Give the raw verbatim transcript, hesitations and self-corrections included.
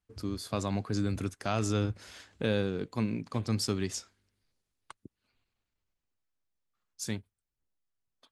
tu se faz alguma coisa dentro de casa. Eh, con- conta-me sobre isso. Sim.